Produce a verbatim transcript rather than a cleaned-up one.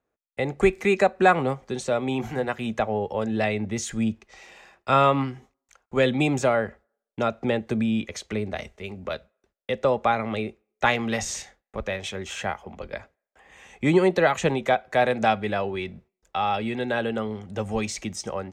And quick recap lang, no, dun sa meme na nakita ko online this week. Um, well, memes are not meant to be explained, I think. But ito, parang may timeless potential siya, kumbaga. Yun yung interaction ni Ka- Karen Davila with uh, yung nanalo ng The Voice Kids noon,